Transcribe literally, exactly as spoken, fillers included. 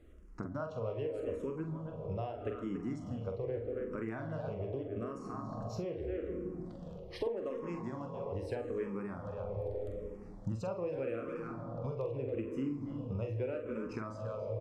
Тогда человек способен на такие действия, которые реально приведут нас к цели. Что мы должны делать десятого января? десятого января мы должны прийти на избирательный участок